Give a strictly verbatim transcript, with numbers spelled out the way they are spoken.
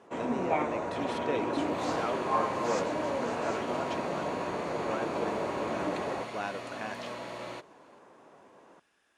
Then the Ionic two stakes from South Park Wood got a notching line, arriving at a flat of hatchet.